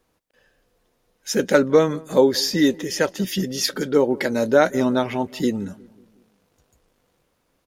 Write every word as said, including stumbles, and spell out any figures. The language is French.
Cet album a aussi été certifié disque d'or au Canada et en Argentine.